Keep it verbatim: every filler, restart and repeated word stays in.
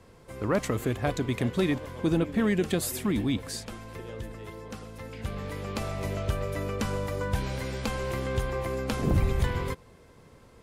The retrofit had to be completed within a period of just three weeks.